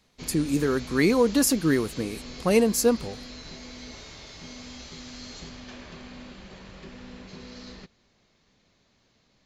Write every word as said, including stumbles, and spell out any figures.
to either agree or disagree with me, plain and simple.